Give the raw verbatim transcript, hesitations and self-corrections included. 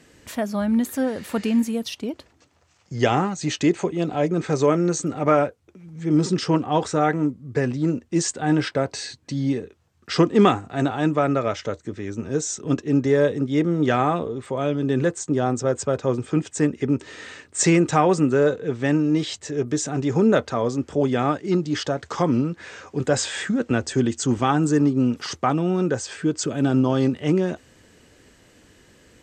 Versäumnisse, vor denen sie jetzt steht? Ja, sie steht vor ihren eigenen Versäumnissen, aber wir müssen schon auch sagen, Berlin ist eine Stadt, die schon immer eine Einwandererstadt gewesen ist und in der in jedem Jahr, vor allem in den letzten Jahren seit zweitausendfünfzehn, eben Zehntausende, wenn nicht bis an die hunderttausend pro Jahr in die Stadt kommen. Und das führt natürlich zu wahnsinnigen Spannungen, das führt zu einer neuen Enge.